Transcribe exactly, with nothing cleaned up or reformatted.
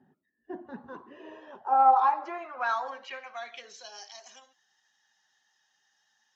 Oh, I'm doing well. Joan of Arc is uh, at home